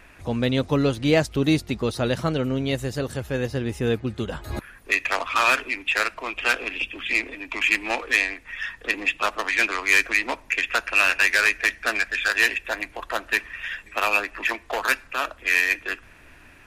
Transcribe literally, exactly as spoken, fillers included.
Convenio con los guías turísticos. Alejandro Núñez es el jefe de Servicio de Cultura. Eh, trabajar y luchar contra el intrusismo en, en esta profesión de los guías de turismo, que está tan arraigada y tan necesaria y tan importante para la difusión correcta eh, del